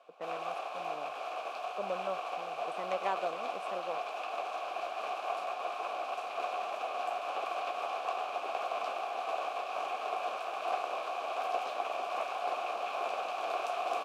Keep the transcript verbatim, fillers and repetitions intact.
lo tenemos como, como no, no, o sea, negado, ¿no? Es algo...